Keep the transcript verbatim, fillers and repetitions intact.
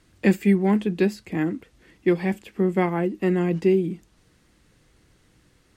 If you want a discount, you'll have to provide an I D.